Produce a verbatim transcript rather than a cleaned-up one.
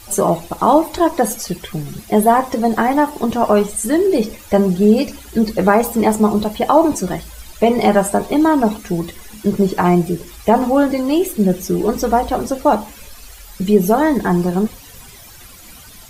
dazu auch beauftragt, das zu tun. Er sagte, wenn einer unter euch sündigt, dann geht und weist ihn erstmal unter vier Augen zurecht. Wenn er das dann immer noch tut und nicht einsieht, dann hole den Nächsten dazu und so weiter und so fort. Wir sollen anderen